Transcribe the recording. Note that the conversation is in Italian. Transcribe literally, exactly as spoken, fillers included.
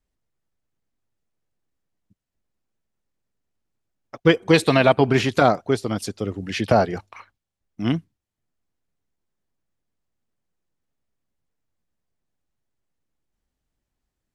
Que- questo nella pubblicità, questo nel settore pubblicitario. Mm?